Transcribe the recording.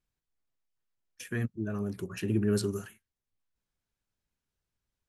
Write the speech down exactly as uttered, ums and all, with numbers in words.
مش فاهم اللي انا عملته عشان يجيب لي ناس في ظهري.